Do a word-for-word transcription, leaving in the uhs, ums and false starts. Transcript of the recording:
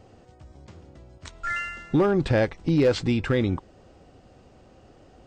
LearnTech E S D training.